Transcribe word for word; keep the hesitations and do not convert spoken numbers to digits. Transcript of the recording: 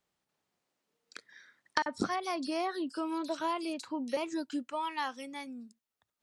Après la guerre, il commandera les troupes belges occupant la Rhénanie.